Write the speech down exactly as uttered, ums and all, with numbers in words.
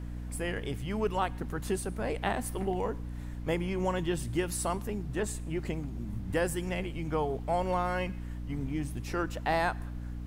there. If you would like to participate, ask the Lord. Maybe you want to just give something. Just you can designate it. You can go online. You can use the church app.